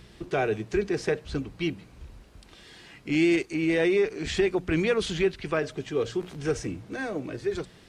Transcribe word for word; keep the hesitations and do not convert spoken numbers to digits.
de trinta e sete por cento do P I B, e, e aí chega o primeiro sujeito que vai discutir o assunto e diz assim, não, mas veja...